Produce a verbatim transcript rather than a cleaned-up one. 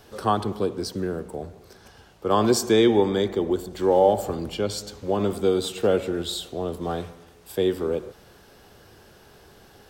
contemplate this miracle. But on this day, we'll make a withdrawal from just one of those treasures, one of my favorite.